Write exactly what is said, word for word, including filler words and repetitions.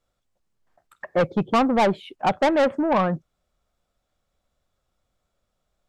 é que quando vai, até mesmo antes,